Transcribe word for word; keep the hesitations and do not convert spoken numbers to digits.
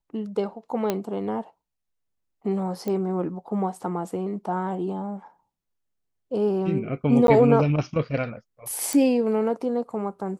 dejo como de entrenar, no sé, me vuelvo como hasta más sedentaria. Sí, Em, ¿no? Como no, que nos da uno, más flojera las cosas. sí, uno no tiene como tanto